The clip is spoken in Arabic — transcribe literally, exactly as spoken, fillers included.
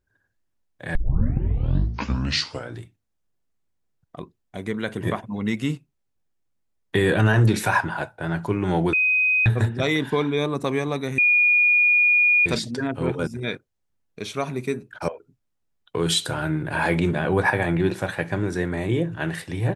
مش عليه. اجيب لك إيه الفحم ونيجي. إيه، انا عندي الفحم حتى، انا كله موجود. طب زي الفل، يلا طب يلا جاهز. قشطة، تبقى هو فراخ ده. ازاي؟ اشرح لي كده. هو- قشطة، هن... هجيب اول حاجة، هنجيب الفرخة كاملة زي ما هي، هنخليها.